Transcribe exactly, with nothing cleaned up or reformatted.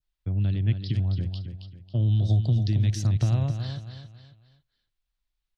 On a les mecs qui vont avec. On me rencontre des mecs sympas.